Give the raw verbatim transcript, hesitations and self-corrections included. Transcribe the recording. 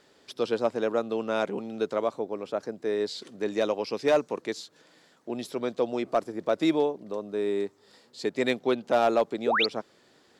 Esto se está celebrando una reunión de trabajo con los agentes del diálogo social porque es un instrumento muy participativo donde se tiene en cuenta la opinión de los agentes.